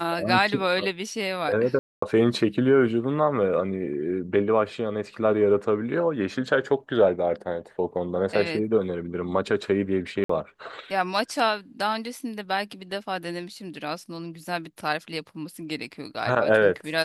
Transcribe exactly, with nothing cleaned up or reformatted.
Aa, Onun için- galiba öyle bir şey var. Evet, evet. Kafein çekiliyor vücudundan ve hani e, belli başlı yan etkiler yaratabiliyor. Yeşil çay çok güzel bir alternatif o konuda. Mesela Evet. şeyi de önerebilirim. Matcha çayı diye bir şey var. Ya matcha daha öncesinde belki bir defa denemişimdir. Aslında onun güzel bir tarifle yapılması gerekiyor Ha, galiba. Çünkü evet. biraz